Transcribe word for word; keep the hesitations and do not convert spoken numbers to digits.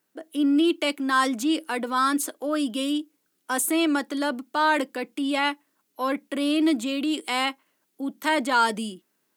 इन्नी technology advance होई गेई असें मतलब प्हाड़ कट्टियै और ट्रेन जेह्ड़ी ऐ उत्थै जा दी